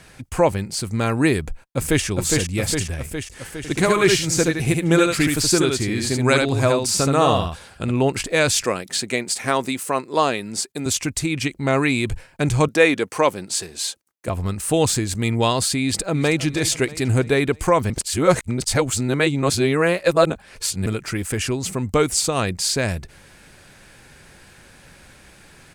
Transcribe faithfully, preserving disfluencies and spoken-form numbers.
province of Marib, officials official, said yesterday. Official, official, the coalition said it hit military facilities in rebel-held Sana'a and launched airstrikes against Houthi front lines in the strategic Marib and Hodeidah provinces. Government forces, meanwhile, seized a major district in Hodeidah province, military officials from both sides said.